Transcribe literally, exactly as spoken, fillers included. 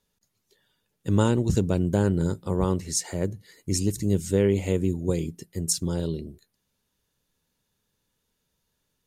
A man with a bandana around his head is lifting a very heavy weight and smiling.